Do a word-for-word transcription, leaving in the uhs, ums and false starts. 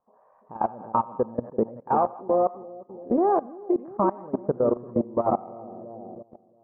have an optimistic outlook. Yeah, be kindly to those you love.